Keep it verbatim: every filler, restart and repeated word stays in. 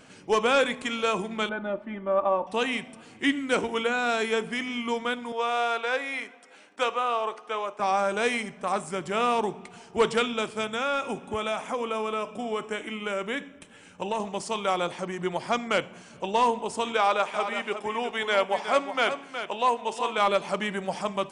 وبارك اللهم لنا فيما أعطيت، إنه لا يذل من واليت، تباركت وتعاليت، عز جارك وجل ثناؤك، ولا حول ولا قوة إلا بك. اللهم صل على الحبيب محمد، اللهم صل على حبيب قلوبنا محمد، اللهم صل على الحبيب محمد